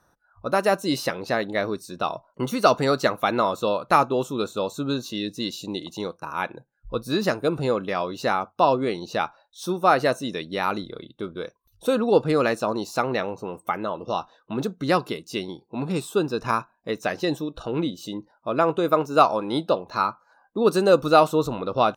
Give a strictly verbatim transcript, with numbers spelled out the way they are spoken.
哦，大家自己想一下应该会知道，你去找朋友讲烦恼的时候，大多数的时候是不是其实自己心里已经有答案了？我只是想跟朋友聊一下，抱怨一下，抒发一下自己的压力而已，对不对？所以如果朋友来找你商量什么烦恼的话，我们就不要给建议，我们可以顺着他诶展现出同理心，哦，让对方知道哦你懂他。如果真的不知道说什么的话，